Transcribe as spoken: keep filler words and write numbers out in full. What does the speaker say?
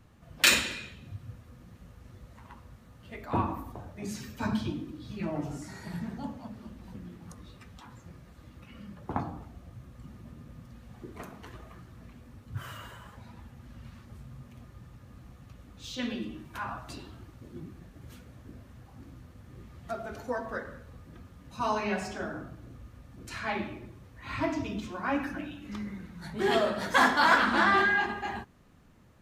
Kick off these fucking heels. Shimmy out of the corporate polyester tight. Had to be dry cleaned.